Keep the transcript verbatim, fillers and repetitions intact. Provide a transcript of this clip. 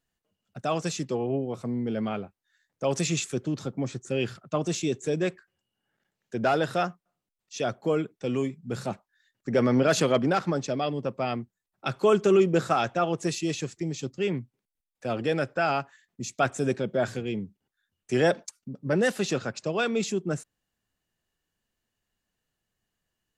אתה רוצה שיתעוררו רחמים מלמעלה. אתה רוצה שישפטו אותך כמו שצריך. אתה רוצה שיהיה צדק, תדע לך שהכל תלוי בך. זה גם אמירה של רבי נחמן שאמרנו אותה פעם, הכל תלוי בך. אתה רוצה שיהיה שופטים ושוטרים? תארגן אתה משפט צדק כלפי אחרים. תראה, בנפש שלך, כשאתה רואה מישהו תנס...